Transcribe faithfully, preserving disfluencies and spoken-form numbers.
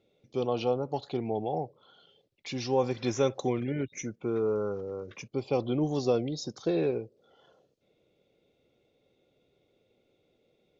Tu peux nager à n'importe quel moment. Tu joues avec des inconnus, tu peux, euh, tu peux faire de nouveaux amis. C'est très,